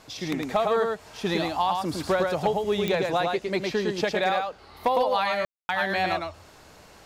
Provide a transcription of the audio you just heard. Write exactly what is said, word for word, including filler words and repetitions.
shooting, shooting cover, shooting, shooting awesome, awesome spread. So hopefully you guys like it. Make sure you check it out. Follow Iron, Iron Man on